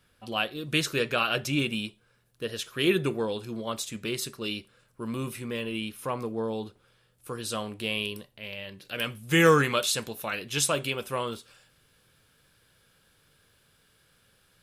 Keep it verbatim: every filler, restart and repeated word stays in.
like basically a god, a deity that has created the world, who wants to basically remove humanity from the world for his own gain. And I mean, I'm very much simplifying it, just like Game of Thrones.